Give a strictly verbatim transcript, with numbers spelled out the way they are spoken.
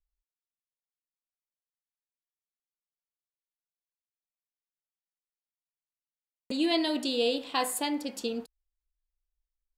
The U N O D A has sent a team